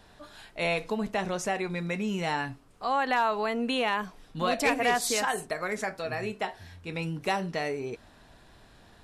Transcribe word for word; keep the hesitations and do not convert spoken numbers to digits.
Eh, ¿Cómo estás, Rosario? Bienvenida. Hola, buen día. Bueno, Muchas gracias. Salta con esa tonadita que me encanta de...